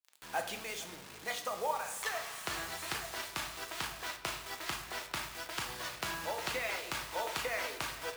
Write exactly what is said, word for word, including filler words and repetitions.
Aqui mesmo, nesta hora. Ok, ok.